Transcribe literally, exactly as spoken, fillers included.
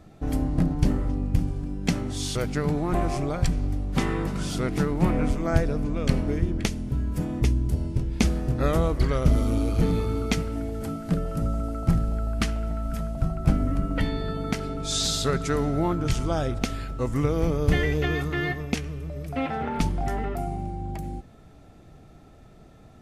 Such a wondrous light, such a wondrous light of love, baby, of love. Such a wondrous light of love.